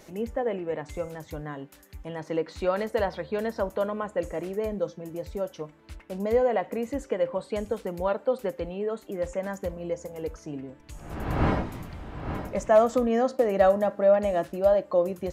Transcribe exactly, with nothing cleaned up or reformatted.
Lista de Liberación Nacional en las elecciones de las regiones autónomas del Caribe en dos mil dieciocho, en medio de la crisis que dejó cientos de muertos, detenidos y decenas de miles en el exilio. Estados Unidos pedirá una prueba negativa de COVID